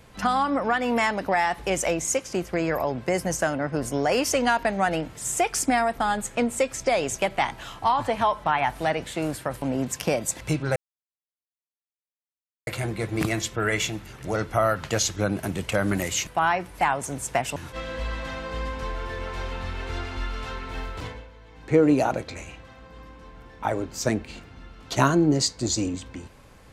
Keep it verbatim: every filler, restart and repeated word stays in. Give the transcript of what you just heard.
Tom Running Man McGrath is a sixty-three-year-old business owner who's lacing up and running six marathons in six days. Get that. All to help buy athletic shoes for needs kids. People like him give me inspiration, willpower, discipline, and determination. five thousand special. Periodically, I would think, can this disease be